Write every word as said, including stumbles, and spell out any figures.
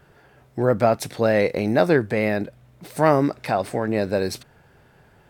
We're about to play another band from California that is